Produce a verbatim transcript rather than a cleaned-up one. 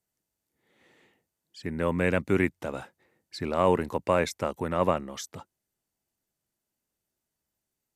Sinne on meidän pyrittävä, sillä aurinko paistaa kuin avannosta.